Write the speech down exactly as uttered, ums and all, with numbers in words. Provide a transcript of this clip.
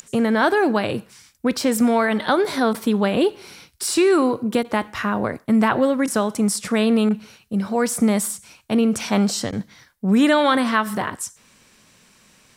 in another way, which is more an unhealthy way, to get that power. And that will result in straining, in hoarseness, and in tension. We don't want to have that.